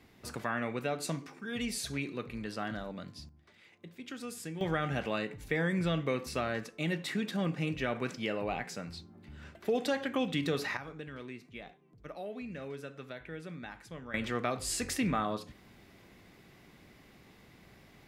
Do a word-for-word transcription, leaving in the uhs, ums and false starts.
Husqvarna without some pretty sweet looking design elements. It features a single round headlight, fairings on both sides, and a two-tone paint job with yellow accents. Full technical details haven't been released yet, but all we know is that the Vectra has a maximum range of about sixty miles